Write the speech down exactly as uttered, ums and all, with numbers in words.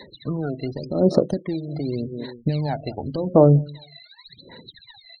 Đúng rồi, thì sẽ có sở thích riêng, thì nghe nhạc thì cũng tốt thôi.